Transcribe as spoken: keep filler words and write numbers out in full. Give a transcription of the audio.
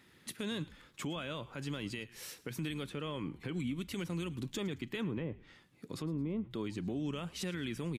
표는 좋아요. 하지만 이제 말씀드린 것처럼 결국 이 부 팀을 상대로 무득점이었기 때문에 손흥민 또 이제 모우라, 히샤를리송